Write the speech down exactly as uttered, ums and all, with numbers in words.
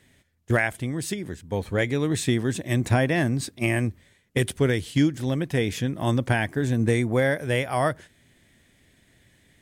drafting receivers, both regular receivers and tight ends, and it's put a huge limitation on the Packers, and they where they are